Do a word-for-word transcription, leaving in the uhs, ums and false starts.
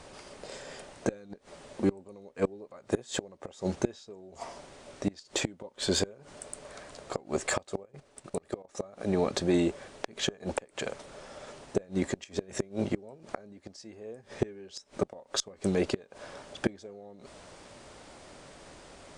then we are going to, it will look like this. You want to press on this little, these two boxes here with cutaway. You want to go off that, and you want it to be picture in picture. Then you can choose anything you want, and you can see here, here is the box, so I can make it as big as I want,